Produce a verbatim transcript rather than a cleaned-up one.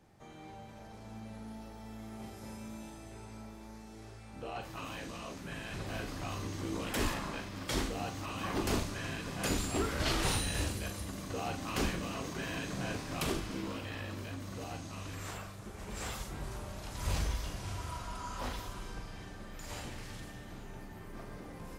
The time of man has come to an end. The time of man has come to an end. The time of man has come to an end. The time.